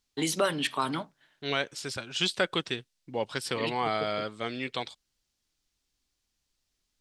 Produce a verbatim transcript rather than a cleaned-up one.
Lisbonne, je crois, non? Ouais, c'est ça, juste à côté. Bon, après, c'est Juste vraiment à à côté. vingt minutes en